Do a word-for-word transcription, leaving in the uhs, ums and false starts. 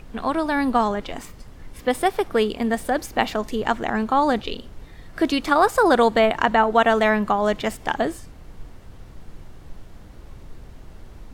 an otolaryngologist, specifically in the subspecialty of laryngology. Could you tell us a little bit about what a laryngologist does?